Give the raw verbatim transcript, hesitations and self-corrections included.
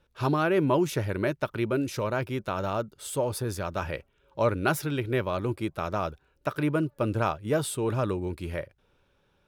ہمارے مئو شہر میں تقریباً شعراء کی تعداد سو سے زیادہ ہے اور نثر لکھنے والوں کی تعداد تقریباً پندرہ یا سولہ لوگوں کی ہے۔